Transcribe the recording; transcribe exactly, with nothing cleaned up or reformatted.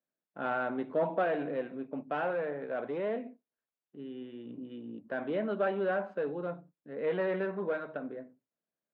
a mi compa, el, el, mi compadre Gabriel, y, y también nos va a ayudar seguro. Él, él es muy bueno también.